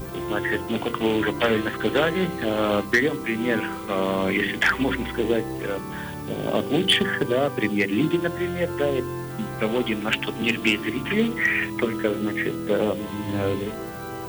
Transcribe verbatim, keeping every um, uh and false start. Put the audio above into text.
Значит, ну, как вы уже правильно сказали, берем пример, если так можно сказать, от лучших, да, премьер-лиги, например, да, и проводим наш турнир без зрителей, только, значит,